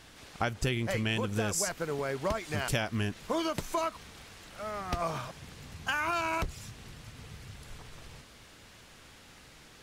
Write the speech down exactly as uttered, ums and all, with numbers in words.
I've taken hey, command of this. Put that weapon away right now. Encampment. Who the fuck? Uh, ah!